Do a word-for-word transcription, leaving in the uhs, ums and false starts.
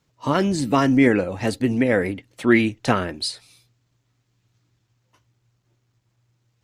Hans van Mierlo has been married three times.